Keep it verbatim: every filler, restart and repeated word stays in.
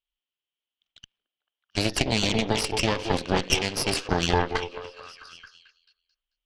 Visiting a university offers great chances for work.